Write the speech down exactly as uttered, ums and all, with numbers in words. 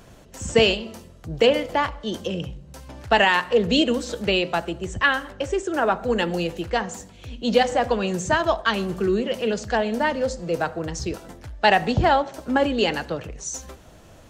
C, delta y E. Para el virus de hepatitis A existe una vacuna muy eficaz y ya se ha comenzado a incluir en los calendarios de vacunación. Para B Health, Mariliana Torres.